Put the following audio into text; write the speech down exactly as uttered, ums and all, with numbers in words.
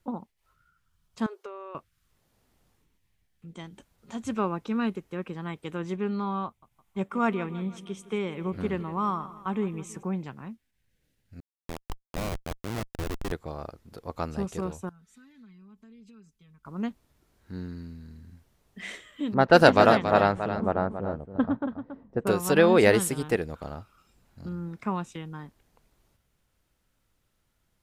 うん。ちゃんと、じゃあ立場をわきまえてってわけじゃないけど、自分の役割を認識して動けるのは、ある意味すごいんじゃない？できるかはわかんないけど。そうそうそう。そういうの世渡り上手っていうのかもね。うーん。まあただバラ、バランスな、バランスなのかな。ちょっとそれをやりすぎてるのかな。うん、かもしれない。